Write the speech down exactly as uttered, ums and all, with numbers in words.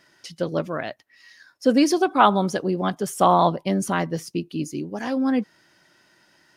to deliver it. So these are the problems that we want to solve inside the speakeasy. What I want to